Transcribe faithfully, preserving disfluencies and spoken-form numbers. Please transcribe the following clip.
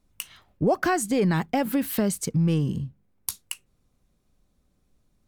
Workers' Day na every first May.